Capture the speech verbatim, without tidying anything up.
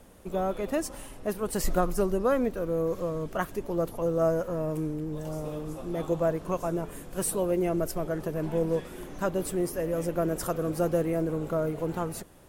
გააკეთეს. ეს პროცესი გაგრძელდება, იმიტომ რომ პრაქტიკულად ყველა მეგობარი ქვეყანა დღეს სლოვენიამაც მაგალითად ბოლო თავდაცვის მინისტერიალზე განაცხადა, რომ მზად არიან რომ გაიღონ თავისი